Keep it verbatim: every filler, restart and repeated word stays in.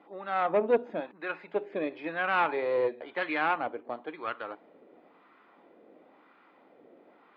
Una valutazione della situazione generale italiana per quanto riguarda la